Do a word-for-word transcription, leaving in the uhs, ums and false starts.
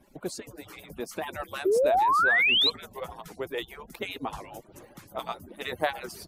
focusing the, the standard lens that is uh, included with the U K model. Uh, it has